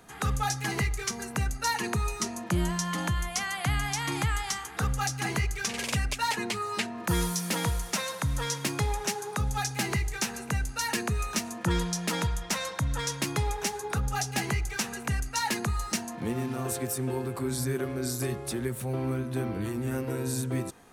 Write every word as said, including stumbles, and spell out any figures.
Meni noz ketsin bo'ldi ko'zlarimizda, telefon o'ldim, liniyani uzib